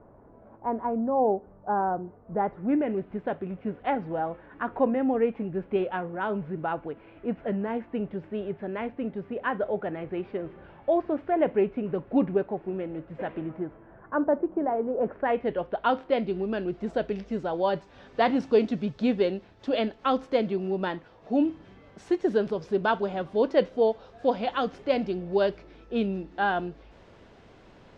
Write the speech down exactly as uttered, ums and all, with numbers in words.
And I know um, that women with disabilities as well are commemorating this day around Zimbabwe. It's a nice thing to see. It's a nice thing to see other organizations also celebrating the good work of women with disabilities. I'm particularly excited of the Outstanding Women with Disabilities Awards that is going to be given to an outstanding woman whom citizens of Zimbabwe have voted for for her outstanding work in um,